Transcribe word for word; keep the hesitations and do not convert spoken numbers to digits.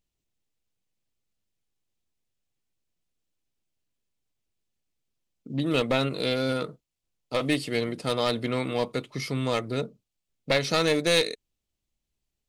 Bilmiyorum ben e, tabii ki benim bir tane albino muhabbet kuşum vardı. Ben şu an evde